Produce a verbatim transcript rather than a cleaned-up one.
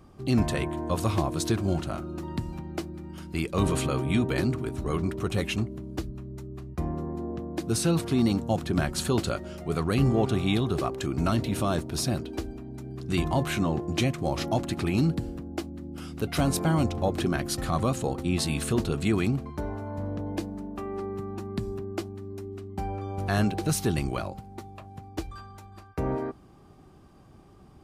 Intake of the harvested water. The overflow U-bend with rodent protection. The self-cleaning Optimax filter with a rainwater yield of up to ninety-five percent. The optional JetWash OptiClean. The transparent Optimax cover for easy filter viewing. And the stilling well.